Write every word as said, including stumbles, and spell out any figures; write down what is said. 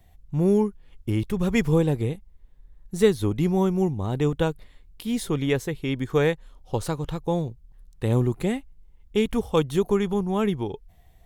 মোৰ এইটো ভাবি ভয় লাগে যে যদি মই মোৰ মা-দেউতাক কি চলি আছে সেই বিষয়ে সঁচা কথা কওঁ তেওঁলোকে এইটো সহ্য কৰিব নোৱাৰিব।